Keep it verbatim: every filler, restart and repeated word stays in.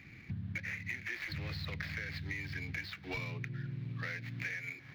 If this is what success means in this world, right, then